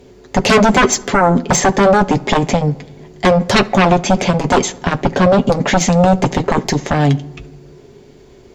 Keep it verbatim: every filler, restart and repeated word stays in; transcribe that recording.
The candidates pool is suddenly depleting, and top quality candidates are becoming increasingly difficult to find.